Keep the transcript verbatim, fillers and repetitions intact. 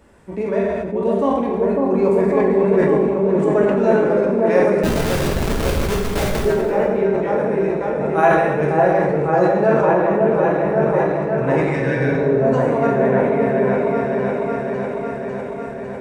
team है वो दोस्तों अपनी पूरी पूरी ऑफेंसिव टीम भेजो उसको पर्टिकुलर नहीं